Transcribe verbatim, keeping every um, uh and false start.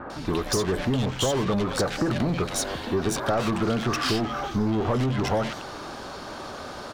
Se você ouve aqui um solo da música Perguntas, executado durante o show no Hollywood Rock.